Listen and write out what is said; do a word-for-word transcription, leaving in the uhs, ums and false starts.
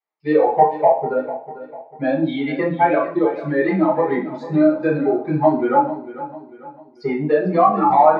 ved å kortfatte det, men gir ikke en feilaktig oppsummering av forbrytelsene denne boken handler om. Siden den gang har